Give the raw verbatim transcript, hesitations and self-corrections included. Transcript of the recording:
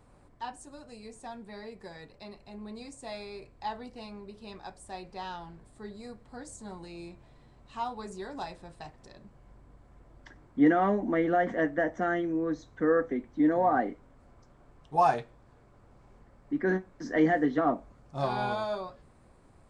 Absolutely, you sound very good. And and when you say everything became upside down, for you personally, how was your life affected? You know, my life at that time was perfect. You know why? Why? Because I had a job. Oh. Oh,